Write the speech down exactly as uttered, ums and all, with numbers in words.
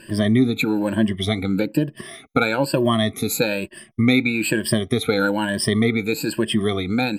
because I knew that you were one hundred percent convicted, but I also wanted to say, maybe you should have said it this way, or I wanted to say, maybe this is what you really meant.